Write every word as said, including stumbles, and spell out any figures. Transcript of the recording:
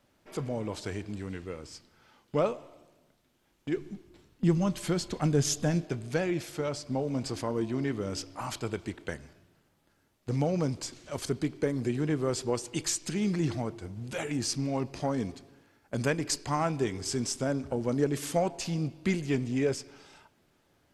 the wall of the hidden universe? Well, you, you want first to understand the very first moments of our universe after the Big Bang. The moment of the Big Bang, the universe was extremely hot, a very small point, and then expanding since then over nearly fourteen billion years